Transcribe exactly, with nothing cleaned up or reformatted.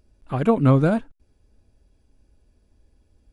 I don't know that.